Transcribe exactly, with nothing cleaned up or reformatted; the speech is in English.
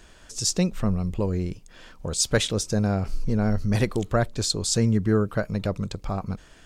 It's distinct from an employee or a specialist in a, you know, medical practice or senior bureaucrat in a government department.